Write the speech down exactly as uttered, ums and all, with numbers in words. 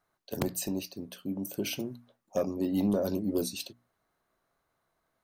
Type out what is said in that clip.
Damit Sie nicht im Trüben fischen, haben wir Ihnen eine Übersicht.